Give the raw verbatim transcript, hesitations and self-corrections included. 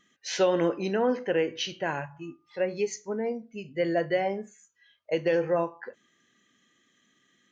Sono inoltre citati fra gli esponenti della dance e del rock.